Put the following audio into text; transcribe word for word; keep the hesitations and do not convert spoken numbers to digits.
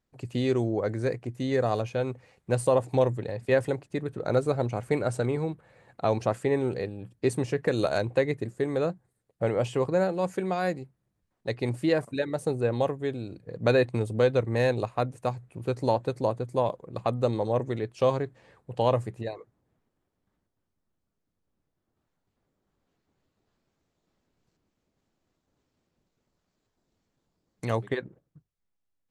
كتير واجزاء كتير علشان الناس تعرف مارفل. يعني في افلام كتير بتبقى نازله احنا مش عارفين اساميهم، او مش عارفين ال... ال... اسم الشركه اللي انتجت الفيلم ده، فما نبقاش واخدينها اللي هو فيلم عادي. لكن في افلام مثلا زي مارفل بدات من سبايدر مان لحد تحت، وتطلع تطلع تطلع لحد ما مارفل اتشهرت وتعرفت يعني. او كده.